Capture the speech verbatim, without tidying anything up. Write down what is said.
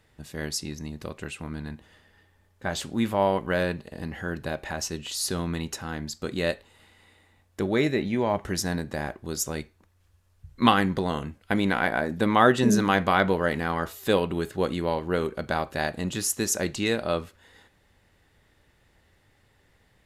the Pharisees and the adulterous woman. And gosh, we've all read and heard that passage so many times, but yet the way that you all presented that was like mind blown. I mean, I, I the margins in my Bible right now are filled with what you all wrote about that, and just this idea of